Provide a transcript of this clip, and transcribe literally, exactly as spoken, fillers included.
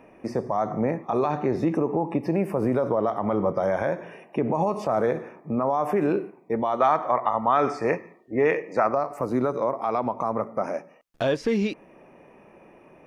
इस पाक में अल्लाह के ज़िक्र को कितनी फजीलत वाला अमल बताया है कि बहुत सारे नवाफिल इबादात और अमाल से ये ज़्यादा फजीलत और आला मकाम रखता है। ऐसे ही